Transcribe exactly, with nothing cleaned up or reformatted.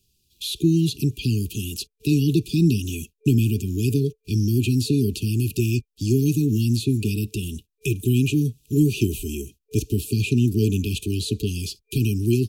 Schools and power plants, they all depend on you. No matter the weather, emergency, or time of day, you're the ones who get it done. At Grainger, we're here for you. With professional-grade industrial supplies, count on real